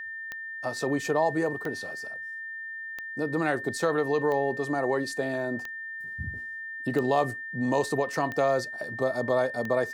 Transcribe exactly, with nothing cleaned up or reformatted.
Uh, so we should all be able to criticize that. It doesn't matter if conservative, liberal, doesn't matter where you stand. You could love most of what Trump does, but but I but I